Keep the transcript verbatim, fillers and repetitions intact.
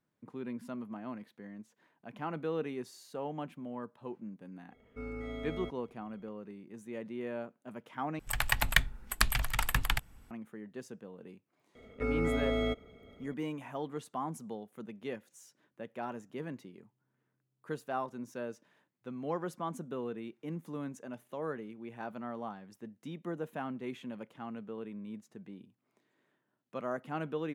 including some of my own experience, accountability is so much more potent than that. Biblical accountability is the idea of accounting for your disability. It means that you're being held responsible for the gifts that God has given to you. Chris Vallotton says, the more responsibility, influence, and authority we have in our lives, the deeper the foundation of accountability needs to be. But our accountability